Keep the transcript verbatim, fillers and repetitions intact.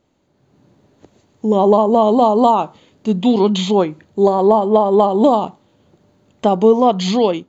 ла ла ла ла ла ты дура джой ла ла ла ла ла та была джой